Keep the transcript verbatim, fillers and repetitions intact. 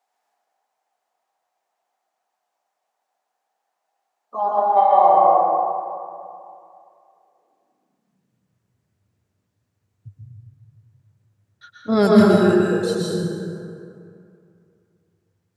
嗯，对对对，是是。